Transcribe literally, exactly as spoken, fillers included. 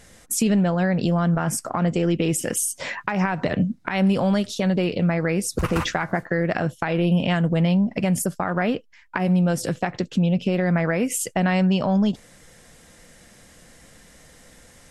Stephen Miller and Elon Musk on a daily basis. I have been. I am the only candidate in my race with a track record of fighting and winning against the far right. I am the most effective communicator in my race, and I am the only